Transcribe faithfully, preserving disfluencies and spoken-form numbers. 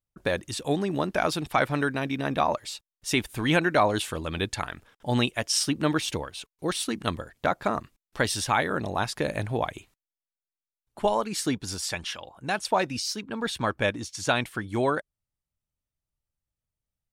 bed is only one thousand five hundred ninety-nine dollars. Save three hundred dollars for a limited time, only at Sleep Number stores or sleep number dot com. Prices higher in Alaska and Hawaii. Quality sleep is essential, and that's why the Sleep Number Smart Bed is designed for your